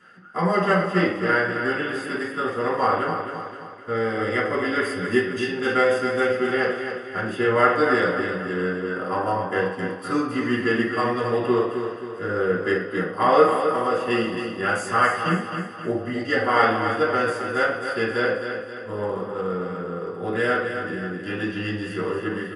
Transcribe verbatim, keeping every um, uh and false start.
Ama hocam keyif, yani gönül istedikten sonra malum e, yapabilirsiniz. yetmişinde ben sizden şöyle, hani şey vardır ya, e, aman belki tıl gibi delikanlı modu e, bekliyorum. Ağır ama şey, yani sakin, o bilgi halinizde ben sizden şeyde o, e, oraya e, geleceğinizi, öyle bir